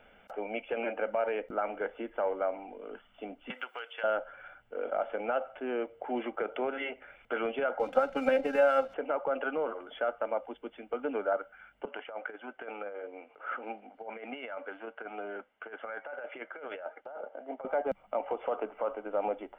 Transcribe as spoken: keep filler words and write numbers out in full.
Un mic semn de întrebare l-am găsit sau l-am simțit după ce a, a semnat cu jucătorii prelungirea contractului înainte de a semna cu antrenorul. Și asta m-a pus puțin pe gânduri, dar totuși am crezut în, în omenie, am crezut în personalitatea fiecăruia. Dar, din păcate, am fost foarte, foarte dezamăgit.